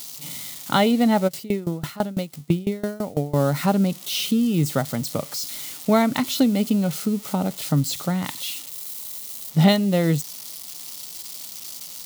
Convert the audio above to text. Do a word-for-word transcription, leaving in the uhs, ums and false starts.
I even have a few how to make beer or how to make cheese reference books, where I'm actually making a food product from scratch. Then there's